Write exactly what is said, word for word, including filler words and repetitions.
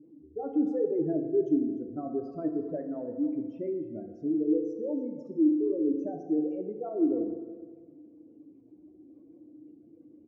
Doctors say they have visions of how this type of technology could change medicine, though it still needs to be thoroughly tested and evaluated.